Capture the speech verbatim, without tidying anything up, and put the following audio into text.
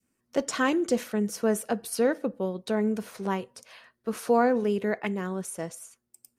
The time difference was observable during the flight, before later analysis.